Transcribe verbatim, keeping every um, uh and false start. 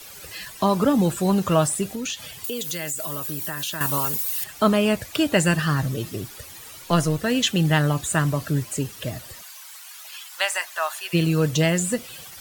A Gramophon klasszikus és jazz alapításában, amelyet kétezer-háromig vitt. Azóta is minden lapszámba küld cikket. Vezette a Fidelio Jazz